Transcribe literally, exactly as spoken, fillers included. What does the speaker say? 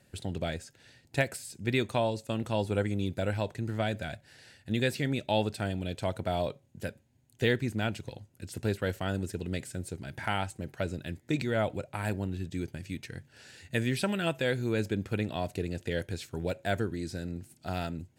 personal device. Texts, video calls, phone calls, whatever you need, BetterHelp can provide that. And you guys hear me all the time when I talk about that therapy is magical. It's the place where I finally was able to make sense of my past, my present, and figure out what I wanted to do with my future. And if you're someone out there who has been putting off getting a therapist for whatever reason, um,